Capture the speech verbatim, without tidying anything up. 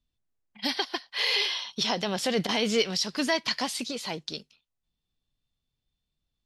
いや、でもそれ大事。もう食材高すぎ、最近。